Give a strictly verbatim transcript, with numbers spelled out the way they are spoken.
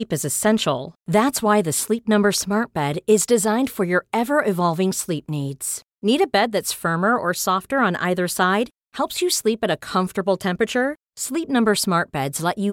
sleep is essential. That's why the Sleep Number Smart Bed is designed for your ever-evolving sleep needs. Need a bed that's firmer or softer on either side? Helps you sleep at a comfortable temperature? Sleep Number Smart Beds let you